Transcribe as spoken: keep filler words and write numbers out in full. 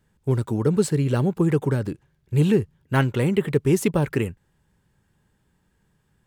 உனக்கு உடம்பு சரியில்லாம போயிடக் கூடாது. நில்லு, நான் கிளையண்ட் கிட்ட பேசிப் பார்க்கிறேன்.